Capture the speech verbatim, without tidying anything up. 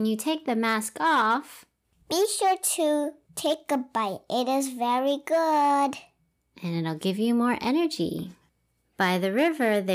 When you take the mask off, be sure to take a bite. It is very good. And it'll give you more energy. By the river, there